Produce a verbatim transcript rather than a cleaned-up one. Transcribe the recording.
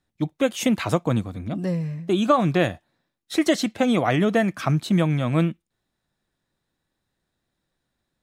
육백오십오 건이거든요. 네. 근데 이 가운데 실제 집행이 완료된 감치 명령은